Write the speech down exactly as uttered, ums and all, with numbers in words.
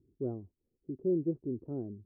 Well, he came just in time.